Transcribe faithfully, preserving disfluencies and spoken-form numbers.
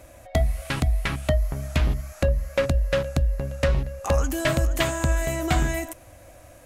All the time I